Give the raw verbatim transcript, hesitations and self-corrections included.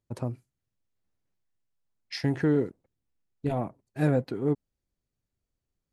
zaten. Çünkü ya evet,